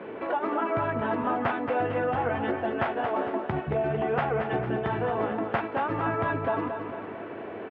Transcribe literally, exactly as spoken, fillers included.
Come around, I'm around, girl, you are and it's another one. Girl, you are and it's another one. Come around, come.